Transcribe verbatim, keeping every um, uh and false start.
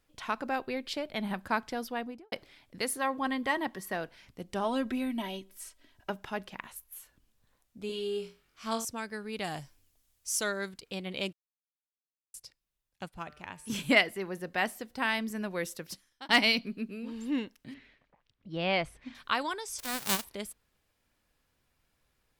talk about weird shit, and have cocktails while we do it. This is our one and done episode, the dollar beer nights of podcasts. The house margarita served in an egg of podcasts. Yes, it was the best of times and the worst of times. Yes. I want to start off this